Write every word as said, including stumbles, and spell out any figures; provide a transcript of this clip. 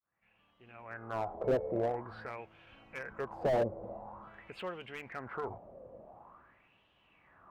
You know, and uh, collect the eggs. So it, it's uh, it's sort of a dream come true.